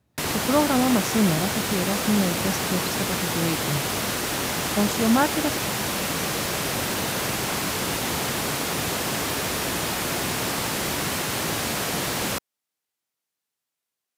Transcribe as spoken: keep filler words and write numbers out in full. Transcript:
Το πρόγραμμά μας σήμερα θα αφιερώσουμε μερικές σκέψεις από τη ζωή του. Όσοι ο μάρτυρας